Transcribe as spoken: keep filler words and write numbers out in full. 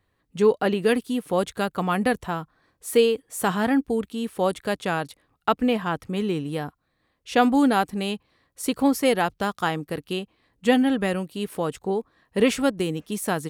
جو علی گڑھ کی فوج کا کمانڈر تھا سے سہارنپور کی فوج کا چارج اپنے ہاتھ میں لے لیا شمبھو ناتھ نے سکھوں سے رابطہ قائم کرکے جنرل بیروں کی فوج کو رشوت دینے کی سازش